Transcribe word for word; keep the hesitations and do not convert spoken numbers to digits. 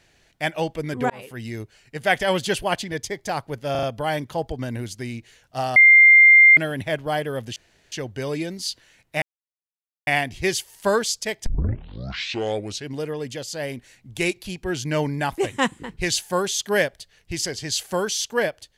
and open the door right. for you. In fact, I was just watching a TikTok with uh, Brian Kopelman, who's the uh, owner and head writer of the show Billions. And, and his first TikTok was him literally just saying, gatekeepers know nothing. His first script, he says his first script